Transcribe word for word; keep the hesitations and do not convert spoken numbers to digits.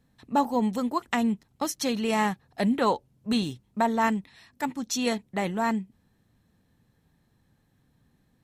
bao gồm Vương quốc Anh, Australia, Ấn Độ, Bỉ, Ba Lan, Campuchia, Đài Loan,